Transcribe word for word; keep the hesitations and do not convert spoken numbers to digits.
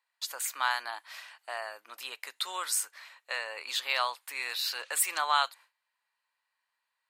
esta semana, uh, no dia catorze, uh, Israel ter assinalado